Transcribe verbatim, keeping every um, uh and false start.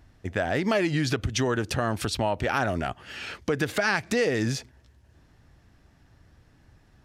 like that. He might have used a pejorative term for small people. I don't know. But the fact is,